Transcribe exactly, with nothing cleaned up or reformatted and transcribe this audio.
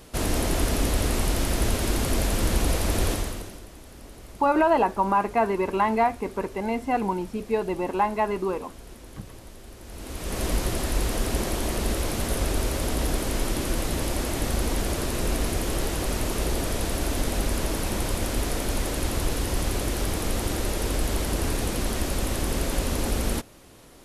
Pueblo de la comarca de Berlanga que pertenece al municipio de Berlanga de Duero.